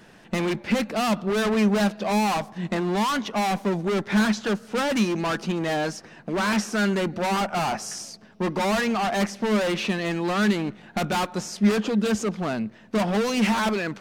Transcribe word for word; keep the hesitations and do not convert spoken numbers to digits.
And we pick up where we left off and launch off of where Pastor Freddie Martinez last Sunday brought us regarding our exploration and learning about the spiritual discipline, the holy habit and